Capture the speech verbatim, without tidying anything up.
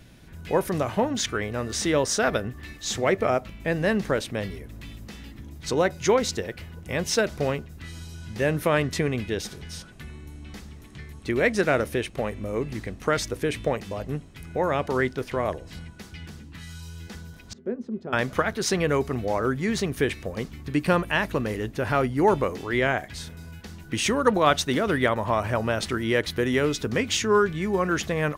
Or from the home screen on the C L seven, swipe up and then press Menu. Select Joystick and Set Point, then find Tuning Distance. To exit out of fish point mode, you can press the fish point button or operate the throttles. Spend some time practicing in open water using fish point to become acclimated to how your boat reacts. Be sure to watch the other Yamaha Hellmaster E X videos to make sure you understand